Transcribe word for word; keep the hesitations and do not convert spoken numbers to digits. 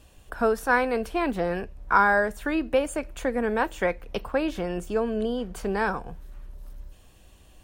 Cosine and tangent are three basic trigonometric equations you'll need to know.